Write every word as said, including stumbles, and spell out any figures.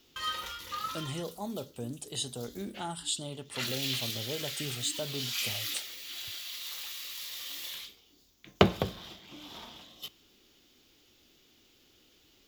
Een heel ander punt is het door u aangesneden probleem van de relatieve stabiliteit.